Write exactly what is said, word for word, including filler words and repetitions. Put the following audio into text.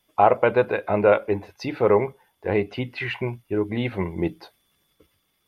arbeitete an der Entzifferung der hethitischen Hieroglyphen mit.